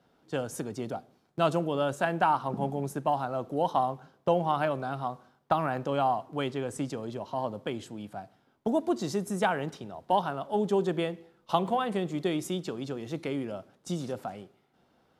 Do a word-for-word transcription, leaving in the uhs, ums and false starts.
这四个阶段。那中国的三大航空公司，包含了国航、东航还有南航，当然都要为这个 C 九一九好好的背书一番。不过不只是自家人挺哦，包含了欧洲这边航空安全局对于 C 九一九也是给予了积极的反应。